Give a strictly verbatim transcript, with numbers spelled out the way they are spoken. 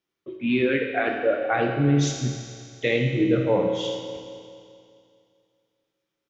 appeared at the alchemist's tent with a horse.